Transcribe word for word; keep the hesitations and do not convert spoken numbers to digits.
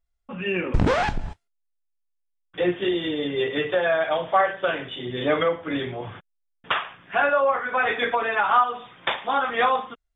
Esse, esse é, é um farsante, ele é o meu primo. Hello everybody, people in the house. Mano, me ouço.